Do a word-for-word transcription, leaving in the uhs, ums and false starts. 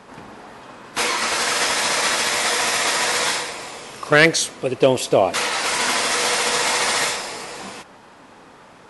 Cranks, but it don't start.